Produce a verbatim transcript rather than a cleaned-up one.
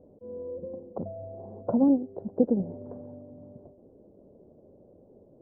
カバン取ってくるね。